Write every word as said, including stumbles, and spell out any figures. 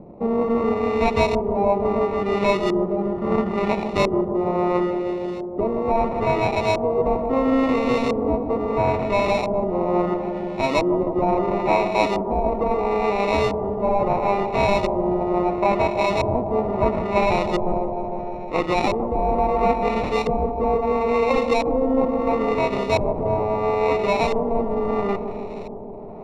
وجعلنا